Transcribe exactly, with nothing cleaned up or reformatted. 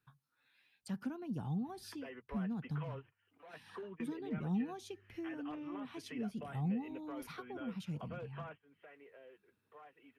자, 그러면 영어식 David Bryce, 표현은 because 어떤가요? Bryce schooled him in 우선은 the amateurs, 영어식 and I'd 표현을 love to see 하시기 that 위해서 fight in the 영어 pros. So, you know, 사고를 하셔야 I've heard 되는데요. Tyson saying, uh, Bryce, he's